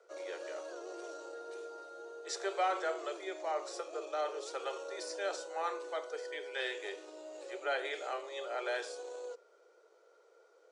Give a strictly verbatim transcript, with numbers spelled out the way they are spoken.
दिया गया। इसके बाद जब नबी पाक सल्लल्लाहु अलैहि वसल्लम तीसरे आसमान पर तशरीफ ले गए, जिब्राईल अमीन अलैहि